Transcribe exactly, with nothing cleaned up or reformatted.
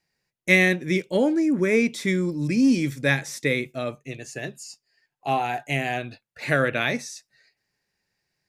And the only way to leave that state of innocence uh, and paradise